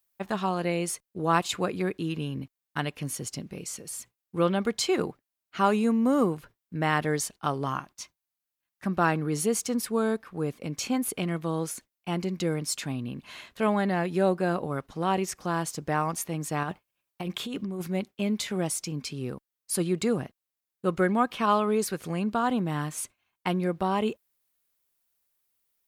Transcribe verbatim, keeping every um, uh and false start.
the holidays, watch what you're eating on a consistent basis. Rule number two, how you move matters a lot. Combine resistance work with intense intervals and endurance training. Throw in a yoga or a Pilates class to balance things out and keep movement interesting to you so you do it. You'll burn more calories with lean body mass, and your body